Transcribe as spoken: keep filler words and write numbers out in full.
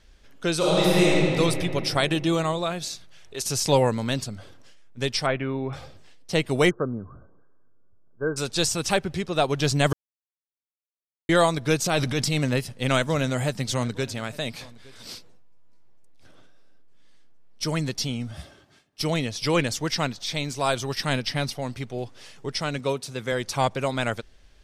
Because the only thing those people try to do in our lives is to slow our momentum. They try to take away from you. There's a, just the type of people that would just never. You're on the good side of the good team, and they, you know, everyone in their head thinks they're on the good team. I think. Join the team. Join us. Join us. We're trying to change lives. We're trying to transform people. We're trying to go to the very top. It don't matter if it's